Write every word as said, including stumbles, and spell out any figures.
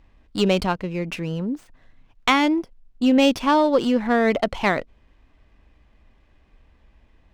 You may talk of your dreams, and you may tell what you heard a parrot